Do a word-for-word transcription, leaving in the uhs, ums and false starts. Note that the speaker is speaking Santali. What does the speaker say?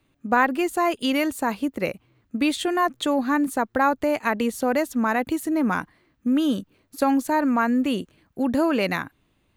ᱵᱟᱨᱜᱮᱥᱟᱭ ᱤᱨᱟᱹᱞ ᱥᱟᱹᱦᱤᱛ ᱨᱮ ᱵᱤᱥᱣᱚᱱᱟᱛᱷ ᱪᱳᱣᱦᱟᱱ ᱥᱟᱯᱲᱟᱣᱛᱮ ᱟᱹᱰᱤ ᱥᱚᱨᱮᱥ ᱢᱟᱨᱟᱴᱷᱤ ᱥᱤᱱᱮᱢᱟ ᱢᱤ ᱥᱚᱝᱥᱟᱨ ᱢᱟᱱᱫᱤ ᱩᱰᱷᱟᱹᱣ ᱞᱮᱱᱟ ᱾